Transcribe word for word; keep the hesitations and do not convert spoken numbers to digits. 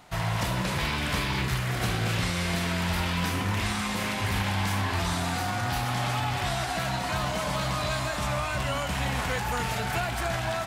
Thanks, everyone.